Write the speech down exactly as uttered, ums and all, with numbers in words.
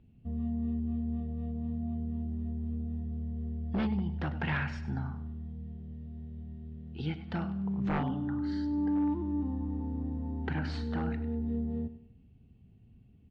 Není to prázdno, je to volnost, prostor.